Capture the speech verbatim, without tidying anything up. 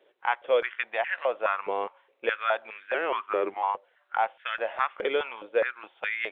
از تاریخ ده آذر ماه لغاية نوزده آذر ماه از ساعت هفت الی نوزده روستایی یک